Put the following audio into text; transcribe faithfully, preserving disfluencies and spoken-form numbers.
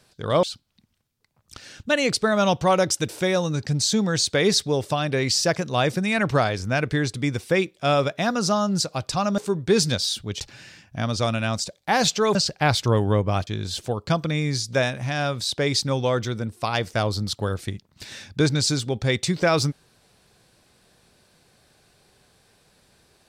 There are many experimental products that fail in the consumer space will find a second life in the enterprise, and that appears to be the fate of Amazon's Autonomy for Business, which Amazon announced Astro Astro Robot is for companies that have space no larger than five thousand square feet. Businesses will pay two thousand